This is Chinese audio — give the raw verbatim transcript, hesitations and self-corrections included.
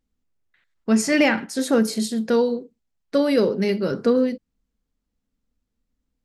我是两只手其实都都有那个都